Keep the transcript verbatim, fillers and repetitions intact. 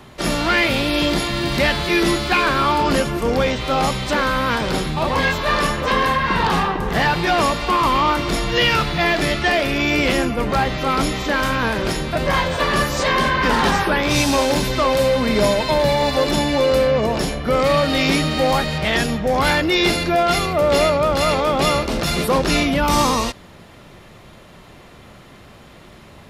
Rain, get you down, it's a waste of time. A waste of time. Have your fun, live every day in the bright sunshine. The bright sunshine. It's the same old story all over the world. Girl needs boy and boy needs girl. So be young.